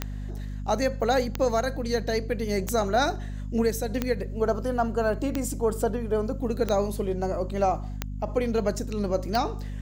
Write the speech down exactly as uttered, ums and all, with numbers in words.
அதே போல் இப்போ வரக்கூடிய டைப்ரைட்டிங் எக்ஸாமில் உங்களுடைய சர்டிஃபிகேட் உங்களோட பற்றி நமக்கு டிடிசி கோட் சர்டிஃபிகேட் வந்து கொடுக்குறதாகவும் சொல்லியிருந்தாங்க. ஓகேங்களா? அப்படின்ற பட்சத்தில் வந்து பார்த்திங்கன்னா